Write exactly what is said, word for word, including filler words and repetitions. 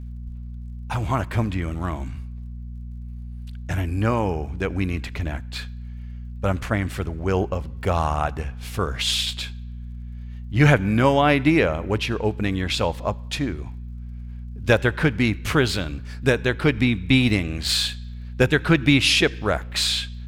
I want to come to you in Rome. And I know that we need to connect, but I'm praying for the will of God first. You have no idea what you're opening yourself up to. That there could be prison, that there could be beatings, that there could be shipwrecks,